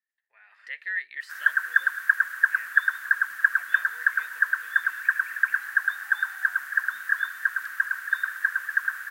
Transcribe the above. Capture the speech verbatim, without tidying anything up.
Wow. Decorate yourself, woman. Yeah. I'm not working at the moment.